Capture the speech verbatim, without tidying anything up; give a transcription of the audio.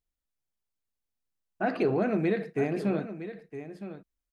Ah, qué bueno, mira que te den eso.